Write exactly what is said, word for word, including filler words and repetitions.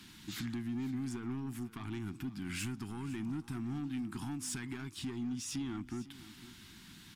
Vous le devinez, nous allons vous parler un peu de jeux de rôle et notamment d'une grande saga qui a initié un peu